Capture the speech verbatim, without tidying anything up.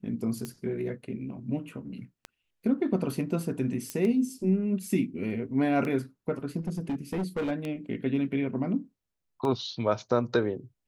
Entonces creería que no mucho. Mil. Creo que cuatrocientos setenta y seis, mm, sí, eh, me arriesgo. cuatrocientos setenta y seis fue el año en que cayó el Imperio Romano. Uf, bastante bien.